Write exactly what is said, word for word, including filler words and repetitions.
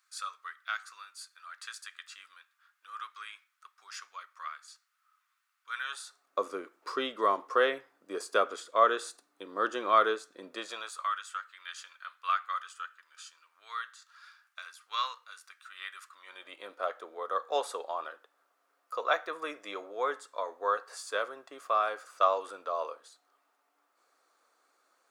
celebrate excellence in artistic achievement, notably the Portia White Prize. Winners of the Prix Grand Prix, the Established Artist, Emerging Artist, Indigenous Artist Recognition, and Black Artist Recognition Awards, as well as the Creative Community Impact Award, are also honored. Collectively, the awards are worth seventy-five thousand dollars.